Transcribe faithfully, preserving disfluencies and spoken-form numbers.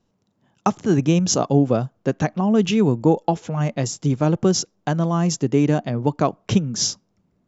After the games are over, the technology will go offline as developers analyse the data and work out kinks